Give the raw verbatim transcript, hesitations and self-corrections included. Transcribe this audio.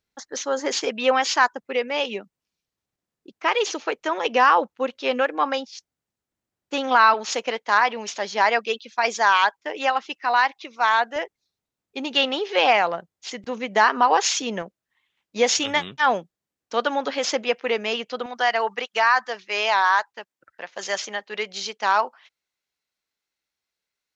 as pessoas recebiam essa ata por e-mail. E, cara, isso foi tão legal, porque normalmente tem lá um secretário, um estagiário, alguém que faz a ata, e ela fica lá arquivada e ninguém nem vê ela. Se duvidar, mal assinam. E assim, uhum. não. Todo mundo recebia por e-mail, todo mundo era obrigado a ver a ata para fazer a assinatura digital.